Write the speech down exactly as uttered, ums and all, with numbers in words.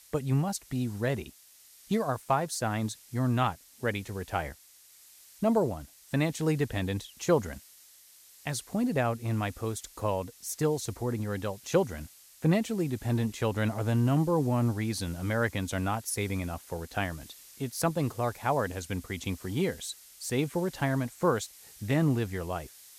but you must be ready. Here are five signs you're not ready to retire. Number one, financially dependent children. As pointed out in my post called Still Supporting Your Adult Children, financially dependent children are the number one reason Americans are not saving enough for retirement. It's something Clark Howard has been preaching for years. Save for retirement first, then live your life.